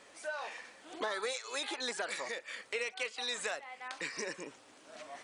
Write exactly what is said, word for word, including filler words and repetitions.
So, we we can lizard for. In a catch lizard.